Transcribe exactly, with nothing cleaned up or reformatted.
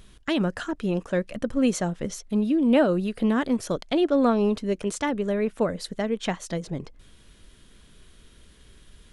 I am a copying clerk at the police office, and you know you cannot insult any belonging to the constabulary force without a chastisement.